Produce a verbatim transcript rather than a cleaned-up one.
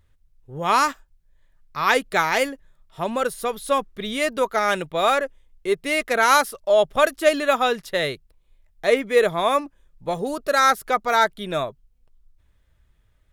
वाह! आइ काल्हि हमर सबसँ प्रिय दोकान पर एतेक रास ऑफर चलि रहल छैक। एहि बेर हम बहुत रास कपड़ा कीनब।